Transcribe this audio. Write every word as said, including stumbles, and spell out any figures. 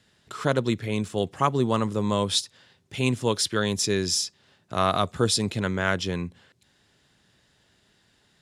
Incredibly painful, probably one of the most painful experiences uh, a person can imagine.